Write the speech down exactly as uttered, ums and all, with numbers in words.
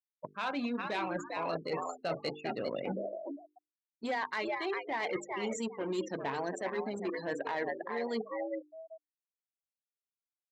How do you balance all of this stuff that you're doing? Yeah, I yeah, think I that think it's that easy for me to balance everything because I really